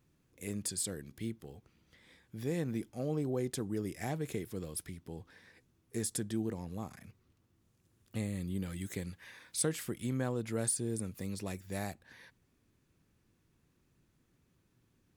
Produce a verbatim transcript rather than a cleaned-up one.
into certain people, then the only way to really advocate for those people is to do it online. And, you know, you can search for email addresses and things like that.